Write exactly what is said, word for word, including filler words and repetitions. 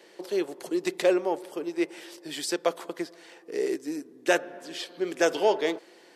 vous prenez des calmants, vous prenez des, je sais pas quoi, même de la drogue, hein.